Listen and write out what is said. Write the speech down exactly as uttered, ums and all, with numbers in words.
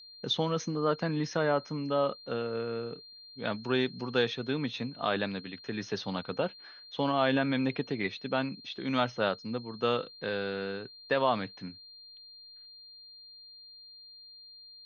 E, sonrasında zaten lise hayatımda e, yani burayı burada yaşadığım için ailemle birlikte lise sona kadar. Sonra ailem memlekete geçti. Ben işte üniversite hayatında burada e, devam ettim.